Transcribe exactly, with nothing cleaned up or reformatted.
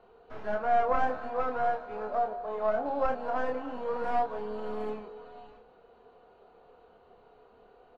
السماوات وما في الأرض وهو العلي العظيم.